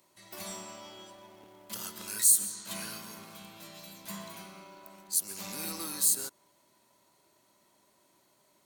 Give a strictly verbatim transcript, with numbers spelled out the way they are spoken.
Так несуттєво змінилися.